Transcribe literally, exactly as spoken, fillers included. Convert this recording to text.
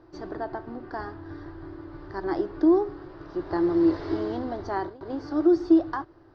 bisa bertatap muka. Karena itu kita ingin mencari solusi apa